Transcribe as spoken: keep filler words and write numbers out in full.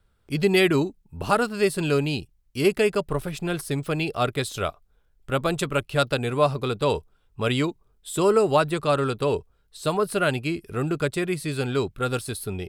ఇది నేడు భారతదేశంలోని ఏకైక ప్రొఫెషనల్ సింఫనీ ఆర్కెస్ట్రా, ప్రపంచ ప్రఖ్యాత నిర్వహకులతో మరియు సోలో వాద్యకారులతో సంవత్సరానికి రెండు కచేరీ సీజన్లు ప్రదర్శిస్తుంది.